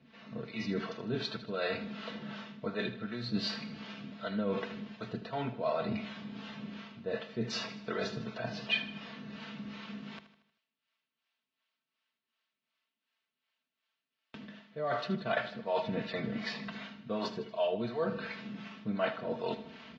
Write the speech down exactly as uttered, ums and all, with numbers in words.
a little easier for the lifts to play, or that it produces a note with the tone quality that fits the rest of the passage. There are two types of alternate fingerings. Those that always work, we might call those